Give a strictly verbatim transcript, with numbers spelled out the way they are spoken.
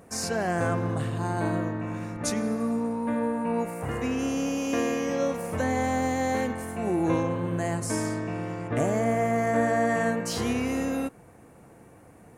Somehow to feel thankfulness and you